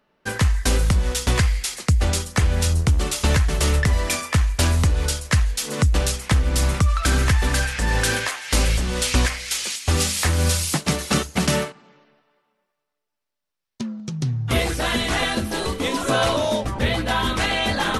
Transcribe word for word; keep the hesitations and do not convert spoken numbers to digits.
Piensa en el futuro, véndamela.